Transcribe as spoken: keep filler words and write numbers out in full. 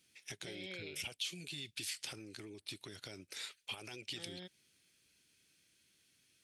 약간 그 네. 사춘기 비슷한 그런 것도 있고 약간 반항기도 있 음.